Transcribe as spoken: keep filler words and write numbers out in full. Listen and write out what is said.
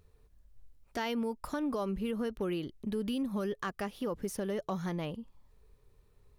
তাই মুখখন গম্ভীৰ হৈ পৰিল দুদিন হল আকাশী অফিচলৈ অহা নাই